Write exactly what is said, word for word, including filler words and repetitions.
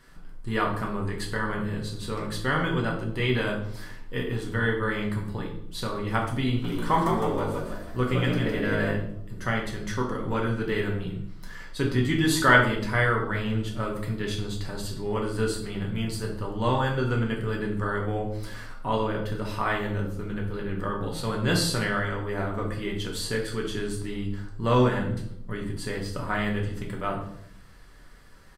the outcome of the experiment is. And so an experiment without the data is very, very incomplete. So you have to be comfortable with looking at the data and trying to interpret what does the data mean. So did you describe the entire range of conditions tested? Well, what does this mean? It means that the low end of the manipulated variable all the way up to the high end of the manipulated variable. So in this scenario, we have a pH of six, which is the low end, or you could say it's the high end if you think about